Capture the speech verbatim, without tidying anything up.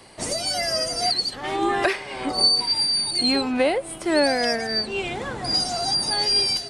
You missed her. Yeah, I missed her.